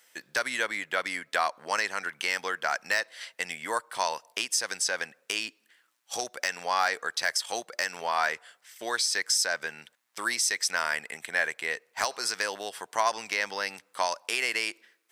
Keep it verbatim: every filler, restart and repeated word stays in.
w w w dot one eight hundred gambler dot net. In New York, call eight seven seven eight hope N Y or text HOPE-NY four six seven three six nine. In Connecticut, help is available for problem gambling. Call eight eight eight